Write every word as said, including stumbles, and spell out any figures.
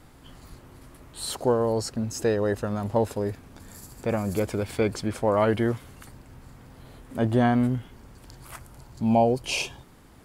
squirrels can stay away from them. Hopefully they don't get to the figs before I do. Again, mulch